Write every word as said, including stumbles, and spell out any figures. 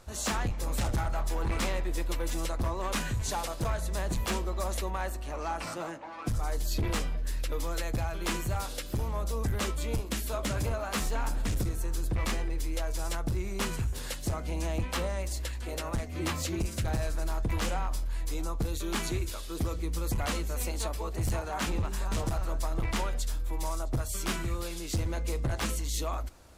Então saca da Polirrap, vê que eu vejo da Colômbia. Chala torce, mete fogo, eu gosto mais do que lasanha. Partiu, eu vou legalizar. Fuma do verdinho, só pra relaxar. Esquecer dos problemas e viajar na brisa. Só quem é entende, quem não é critica. É natural e não prejudica. Pros loucos e pros caretas, sente a potência da rima. Toma tropa no ponte, fumão na pracinha. O M G, minha quebrada, esse J.